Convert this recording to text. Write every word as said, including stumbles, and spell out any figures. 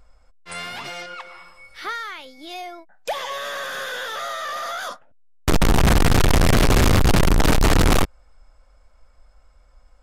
Hi, you!